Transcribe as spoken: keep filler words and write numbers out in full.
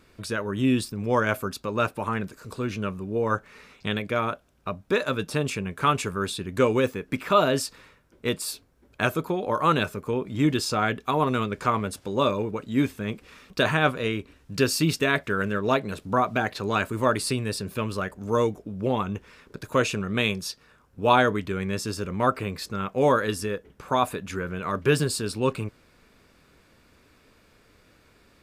that were used in war efforts but left behind at the conclusion of the war, and it got a bit of attention and controversy to go with it because it's ethical or unethical. You decide. I want to know in the comments below what you think, to have a deceased actor and their likeness brought back to life. We've already seen this in films like Rogue One, but the question remains, why are we doing this? Is it a marketing stunt or is it profit driven? Are businesses looking